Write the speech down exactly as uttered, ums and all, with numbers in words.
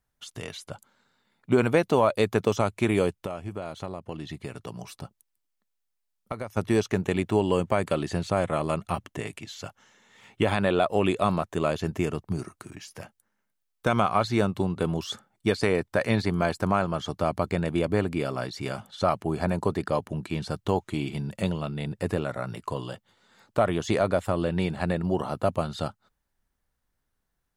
haasteesta. Lyön vetoa, ettet osaa kirjoittaa hyvää salapoliisikertomusta. Agatha työskenteli tuolloin paikallisen sairaalan apteekissa, ja hänellä oli ammattilaisen tiedot myrkyistä. Tämä asiantuntemus ja se, että ensimmäistä maailmansotaa pakenevia belgialaisia saapui hänen kotikaupunkiinsa Tokiihin Englannin etelärannikolle, tarjosi Agathalle niin hänen murhatapansa